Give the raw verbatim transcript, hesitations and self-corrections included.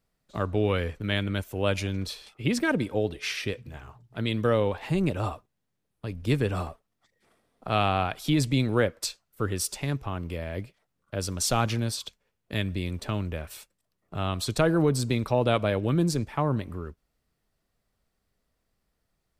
our boy, the man, the myth, the legend, he's got to be old as shit now. I mean, bro, hang it up. Like, give it up. Uh, he is being ripped for his tampon gag as a misogynist and being tone deaf. Um, so Tiger Woods is being called out by a women's empowerment group